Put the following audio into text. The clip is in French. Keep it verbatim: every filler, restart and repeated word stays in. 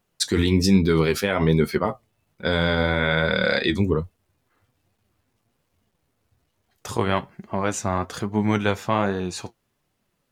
ce que LinkedIn devrait faire mais ne fait pas. Euh, et donc voilà. Trop bien. En vrai, c'est un très beau mot de la fin et surtout